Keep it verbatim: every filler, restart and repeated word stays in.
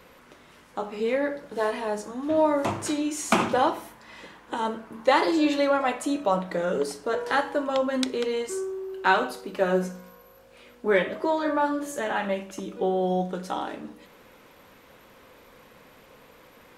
Up here, that has more tea stuff. Um, that is usually where my teapot goes, but at the moment it is out because we're in the colder months and I make tea all the time.